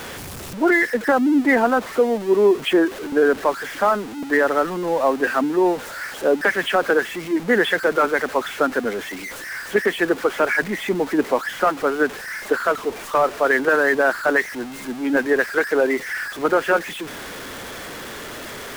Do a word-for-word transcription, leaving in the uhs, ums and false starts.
ګورې زموږ د حالت کوو ګورو چې د پاکستان د یرغلونو او د حملو ګټه چاته رسیږي بل شکه دا ګټه پاکستان ته رسیږي ځکه چې د سرحدي سیمو کې د پاکستان پر ضد د خلکو کار پرېنده دی دا خلک د دوی نه ډېره کرکه لري په داسې حال کې چې